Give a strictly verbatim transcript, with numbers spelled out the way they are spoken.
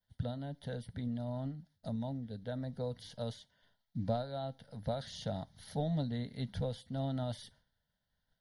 planet has been known among the demigods as Bharat Varsha. Formerly it was known as